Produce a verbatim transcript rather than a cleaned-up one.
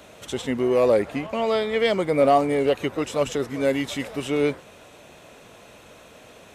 Wcześniej były alejki, no ale nie wiemy generalnie, w jakich okolicznościach zginęli ci, którzy